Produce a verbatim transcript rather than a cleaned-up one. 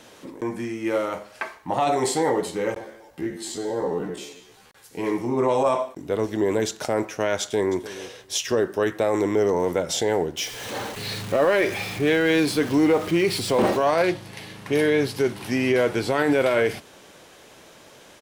in the uh, mahogany sandwich there, big sandwich, and glue it all up. That'll give me a nice contrasting stripe right down the middle of that sandwich. All right, here is the glued up piece. It's all dry. Here is the, the uh, design that I